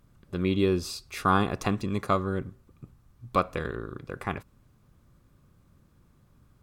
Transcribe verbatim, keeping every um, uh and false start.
The media's trying, attempting to cover it, but they're they're kind of